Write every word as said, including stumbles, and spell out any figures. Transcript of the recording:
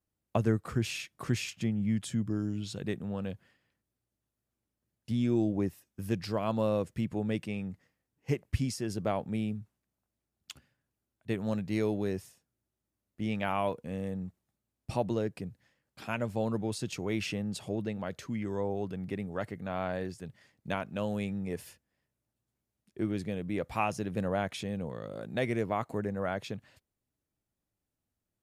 other Chris, Christian YouTubers. I didn't want to deal with the drama of people making hit pieces about me. I didn't want to deal with being out in public and kind of vulnerable situations, holding my two-year-old and getting recognized and not knowing if it was going to be a positive interaction or a negative, awkward interaction.